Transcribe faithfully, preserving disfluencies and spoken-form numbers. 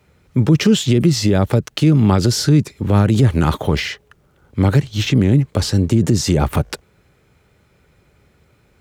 بہٕ چھس ییمہِ ضیافت کہ مزٕ سۭتۍ واریاہ ناخوش، مگر یہ چھ میٲنۍ پسندیدٕ ضیافت۔